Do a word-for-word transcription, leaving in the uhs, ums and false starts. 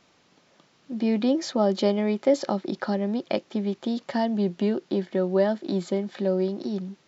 buildings while generators of economic activity can't be built if the wealth isn't flowing in